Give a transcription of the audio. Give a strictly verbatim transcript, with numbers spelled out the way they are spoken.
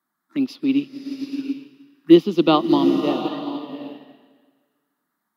Thanks, sweetie. This is about mom and dad.